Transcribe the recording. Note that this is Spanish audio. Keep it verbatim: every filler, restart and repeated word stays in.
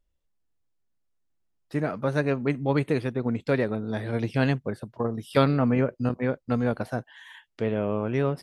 Sí, no, pasa que vi- vos viste que yo tengo una historia con las religiones, por eso por religión no me iba, no me iba, no me iba a casar. Pero le digo,